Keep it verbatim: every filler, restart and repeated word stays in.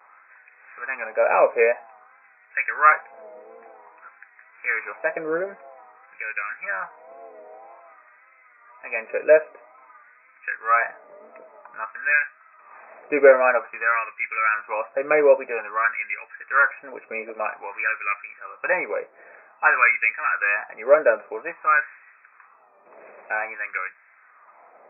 So we're then going to go out of here, take a right. Here is your second room. Go down here. Again, check left, check right. Nothing there. Do bear in mind, obviously, there are other people around as well. So they may well be doing the run in the opposite direction, which means we might well be overlapping each other. But anyway, either way, you then come out of there and you run down towards this side, and you then go